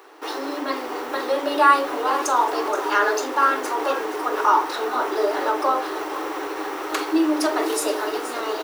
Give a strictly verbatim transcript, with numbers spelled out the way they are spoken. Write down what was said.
พี่มันมันเลื่อนไม่ได้เพราะว่าจองไปหมดแล้วแล้วที่บ้านเขาเป็นคนออกทั้งหมดเลยแล้วก็ไม่รู้จะปฏิเสธเขายังไง